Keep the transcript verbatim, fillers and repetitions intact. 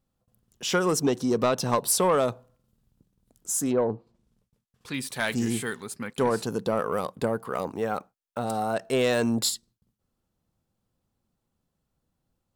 shirtless Mickey about to help Sora seal. Please tag your shirtless Mickey. Door to the dark realm. Dark realm, yeah. Uh, and